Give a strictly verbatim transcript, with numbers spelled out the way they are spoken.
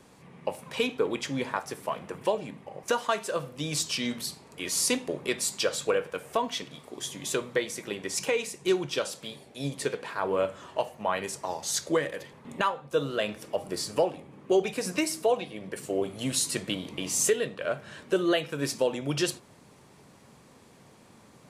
of paper which we have to find the volume of. The height of these tubes is simple, it's just whatever the function equals to. So basically in this case it will just be e to the power of minus r squared. Now the length of this volume. Well, because this volume before used to be a cylinder, the length of this volume would just